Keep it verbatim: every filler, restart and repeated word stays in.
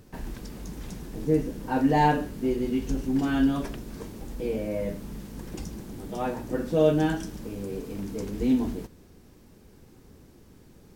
Entonces, hablar de derechos humanos, eh, no todas las personas eh, entendemos esto.